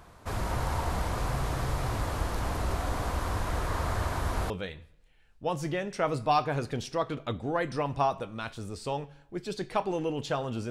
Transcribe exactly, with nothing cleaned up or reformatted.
Once again, Travis Barker has constructed a great drum part that matches the song with just a couple of little challenges in